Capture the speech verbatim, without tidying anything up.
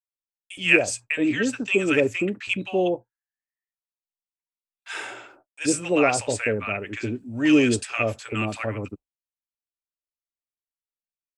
Yes, Yes, and and here's here's the the thing thing is is I I think think people people this this is is the the last last I'll I'll say say about it about it because because it it really really is is tough tough to to not not talk talk about about the